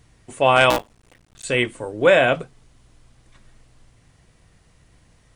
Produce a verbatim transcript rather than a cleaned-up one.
file, save for web.